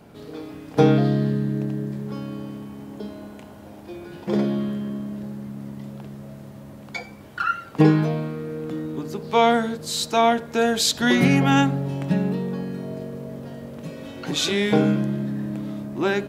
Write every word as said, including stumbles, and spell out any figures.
But the birds start their screaming as you let